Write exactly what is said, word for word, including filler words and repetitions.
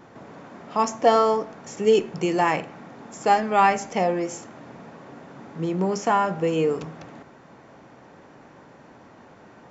Hostel Sleep Delight Sunrise Terrace Mimosa Vale